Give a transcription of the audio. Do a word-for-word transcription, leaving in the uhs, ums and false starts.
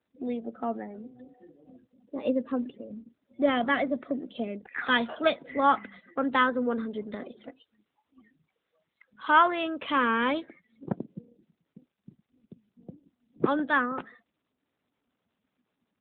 leave a comment. That is a pumpkin. Yeah, that is a pumpkin by Flip Flop one thousand one hundred thirty-three. Holly and Kai, on that,